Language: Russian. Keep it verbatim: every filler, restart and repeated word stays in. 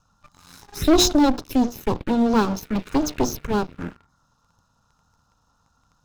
Хищные птицы онлайн смотреть бесплатно.